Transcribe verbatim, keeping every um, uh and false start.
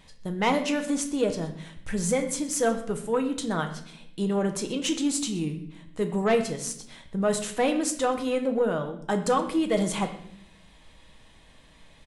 The manager of this theatre presents himself before you tonight in order to introduce to you the greatest, the most famous donkey in the world, a donkey that has had